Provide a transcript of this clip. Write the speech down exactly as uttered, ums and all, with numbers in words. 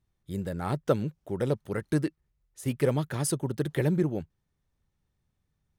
இந்த நாத்தம் குடலப் புரட்டுது. சீக்கிரமா காச குடுத்துட்டு கிளம்பிருவோம்.